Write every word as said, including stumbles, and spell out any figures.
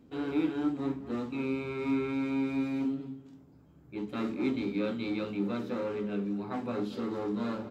Kitab ini yakni yang dibaca oleh Nabi Muhammad sallallahu